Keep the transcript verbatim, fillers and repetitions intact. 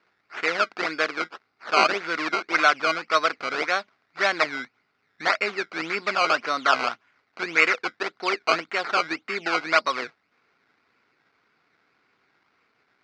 ਸਿਹਤ ਕੇਂਦਰ ਵਿੱਚ ਸਾਰੇ ਜ਼ਰੂਰੀ ਇਲਾਜਾਂ ਨੂੰ ਕਵਰ ਕਰੇਗਾ ਜਾਂ ਨਹੀਂ। ਮੈਂ ਇਹ ਯਕੀਨੀ ਬਣਾਉਣਾ ਚਾਹੁੰਦਾ ਹਾਂ ਕਿ ਮੇਰੇ ਉੱਤੇ ਕੋਈ ਅਣਕਿਆਸਾ ਵਿੱਤੀ ਬੋਝ ਨਾ ਪਵੇ।